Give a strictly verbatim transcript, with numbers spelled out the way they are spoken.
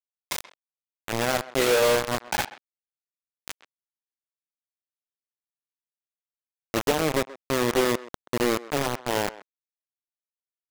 안녕하세요.